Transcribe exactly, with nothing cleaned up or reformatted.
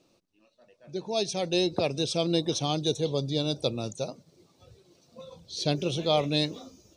देखो अज साडे घर के सामने किसान जथेबंदियां ने धरना दिता। सेंटर सरकार ने